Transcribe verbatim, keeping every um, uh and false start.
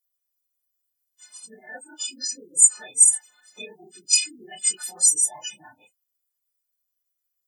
Wherever Q three is placed, there will be two electric forces acting on it.